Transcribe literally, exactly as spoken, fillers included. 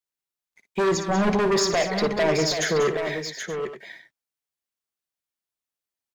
He is widely respected by his troop.